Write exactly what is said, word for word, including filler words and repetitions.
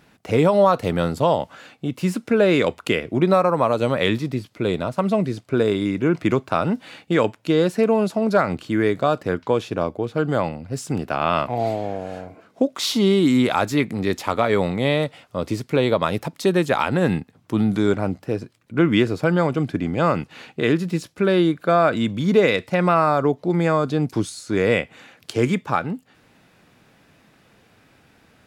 대형화되면서 이 디스플레이 업계, 우리나라로 말하자면 엘지 디스플레이나 삼성 디스플레이를 비롯한 이 업계의 새로운 성장 기회가 될 것이라고 설명했습니다. 어... 혹시 이 아직 이제 자가용의 어, 디스플레이가 많이 탑재되지 않은 분들한테를 위해서 설명을 좀 드리면 엘지 디스플레이가 이 미래 테마로 꾸며진 부스에 계기판